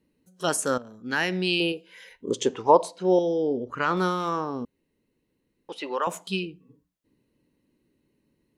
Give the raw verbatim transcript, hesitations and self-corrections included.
Това са наеми, счетоводство, охрана, осигуровки.